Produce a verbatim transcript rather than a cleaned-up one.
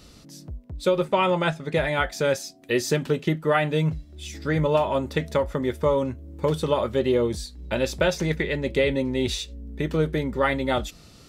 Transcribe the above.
So the final method for getting access is simply keep grinding, stream a lot on TikTok from your phone, post a lot of videos, and especially if you're in the gaming niche, people who've been grinding out